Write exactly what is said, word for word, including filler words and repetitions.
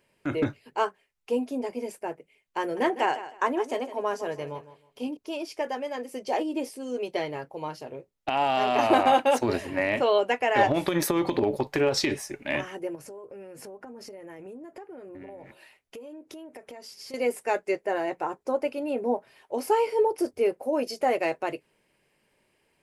で、あ、現金だけですかって。あの、なんかありましたよね、コマーシャルでも。現金しかダメなんです。じゃあいいです。みたいなコマーシャル。なんああ、かそうですね。そう、だかいや、ら、本当にそういうこと起こってるらしいですよね。ああ、でもそう、うん、そうかもしれない。みんな多分うもん。う、現金かキャッシュレスかって言ったら、やっぱ圧倒的にもう、お財布持つっていう行為自体がやっぱり